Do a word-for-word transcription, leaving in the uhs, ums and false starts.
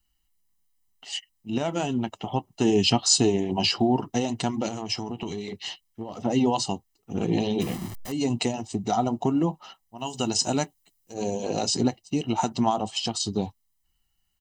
اللعبة إنك تحط شخص مشهور أيا كان بقى شهرته إيه، في أي وسط، آه، أيا كان في العالم كله، وأنا أفضل أسألك آه، أسئلة كتير لحد ما أعرف الشخص ده.